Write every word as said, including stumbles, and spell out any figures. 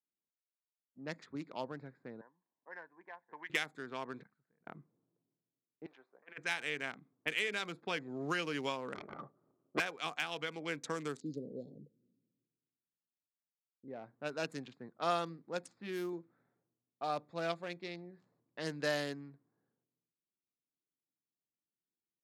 Next week, Auburn, Texas A and M. Or no, the week after. The week after is Auburn, Texas A and M. Interesting. And it's at A and M. And A and M is playing really well right now. That uh, Alabama win turned their season around. Yeah, that, that's interesting. Um, let's do uh, playoff rankings, and then